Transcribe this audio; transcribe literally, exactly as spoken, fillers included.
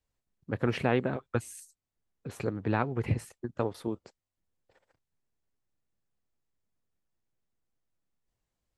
ما كانوش لعيبه قوي، بس بس لما بيلعبوا بتحس ان انت مبسوط.